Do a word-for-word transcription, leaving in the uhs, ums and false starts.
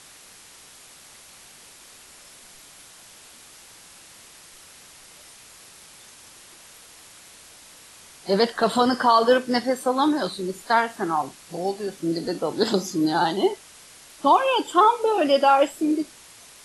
Evet, kafanı kaldırıp nefes alamıyorsun. İstersen al. Boğuluyorsun, dibe dalıyorsun yani. Sonra tam böyle dersin